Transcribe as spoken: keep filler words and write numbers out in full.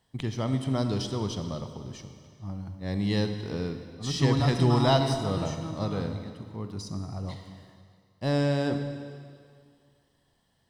این کشور میتونن داشته باشن برای خودشون. آره. یعنی یه شبه دولت دارن. آره. تو کردستان عراق.